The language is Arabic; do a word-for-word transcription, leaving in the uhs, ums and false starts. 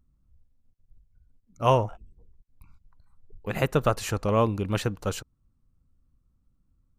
اه. والحته بتاعت الشطرنج، المشهد بتاع الشطرنج.